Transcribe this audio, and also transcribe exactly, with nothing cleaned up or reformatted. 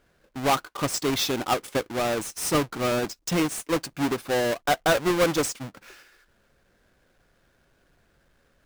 rock crustacean outfit was so good. Taste looked beautiful. Everyone just